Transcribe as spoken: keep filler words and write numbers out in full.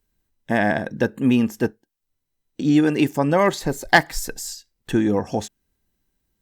Uh, that means that even if a nurse has access to your hospital,